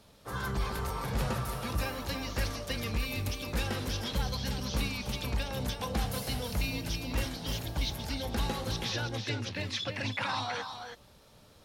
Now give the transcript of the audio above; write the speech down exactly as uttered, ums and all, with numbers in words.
Eu cá não tenho exército, tenho amigos. Trocamos rodadas entre os vivos. Trocamos palavras e não tiros. Comemos uns petiscos e não balas, que já não temos dentes para trincar.